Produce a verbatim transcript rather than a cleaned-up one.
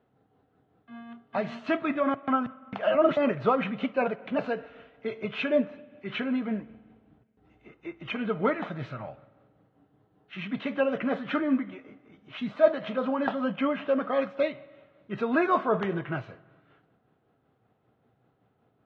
I simply don't understand. I don't understand it. Zohar should be kicked out of the Knesset. It, it shouldn't. It shouldn't even. It, it shouldn't have waited for this at all. She should be kicked out of the Knesset. It shouldn't even be. She said that she doesn't want Israel as a Jewish democratic state. It's illegal for her to be in the Knesset.